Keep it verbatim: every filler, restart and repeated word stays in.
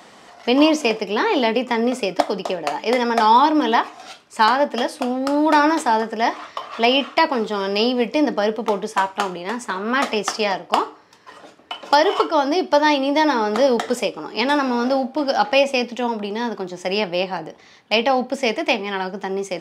வெந்நீர் சேர்த்துக்கலாம், இல்லாட்டி தண்ணி சேர்த்து கொதிக்க விடலாம். இது நம்ம நார்மலாக சாதத்தில் சூடான சாதத்தில் லைட்டாக கொஞ்சம் நெய் விட்டு இந்த பருப்பு போட்டு சாப்பிட்டோம் அப்படின்னா செம்ம டேஸ்டியாக இருக்கும். பருப்புக்கு வந்து இப்போ தான் இனி தான் நான் வந்து உப்பு சேர்க்கணும். ஏன்னா நம்ம வந்து உப்பு அப்பயே சேர்த்துட்டோம் அப்படின்னா அது கொஞ்சம் சரியாக வேகாது. லைட்டாக உப்பு சேர்த்து தேவையான அளவுக்கு தண்ணி சேர்த்து